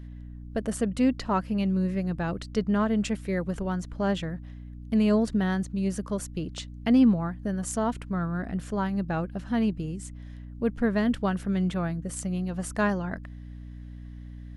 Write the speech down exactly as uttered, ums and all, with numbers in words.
But the subdued talking and moving about did not interfere with one's pleasure in the old man's musical speech any more than the soft murmur and flying about of honeybees would prevent one from enjoying the singing of a skylark.